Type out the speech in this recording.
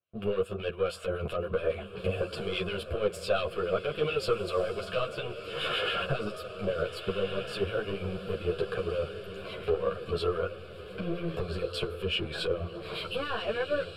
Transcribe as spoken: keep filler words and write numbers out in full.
north of the Midwest there in Thunder Bay. And to me, there's points south where you're like, okay, Minnesota's all right. Wisconsin has its merits, but then once you're heading maybe a Dakota or Missouri, mm-hmm. things get sort of fishy. So yeah, I remember